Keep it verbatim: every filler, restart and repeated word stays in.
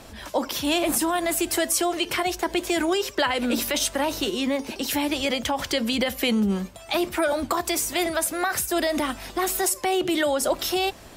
Okay, in so einer Situation, wie kann ich da bitte ruhig bleiben? Ich verspreche Ihnen, ich werde Ihre Tochter wiederfinden. April, um Gottes Willen, was machst du denn da? Lass das Baby los, okay?